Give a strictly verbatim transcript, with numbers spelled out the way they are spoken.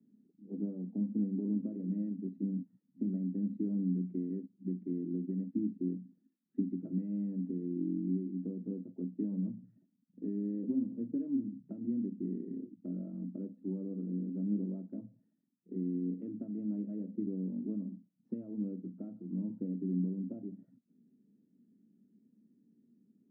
o sea, consumen involuntariamente, sin, sin la intención de que, es, de que les beneficie físicamente y, y todo, toda esa cuestión, ¿no? Eh, bueno, esperemos también de que para, para este jugador eh, Ramiro Vaca, eh, él también hay, haya sido, bueno, sea uno de esos casos, ¿no? Que haya sido involuntario.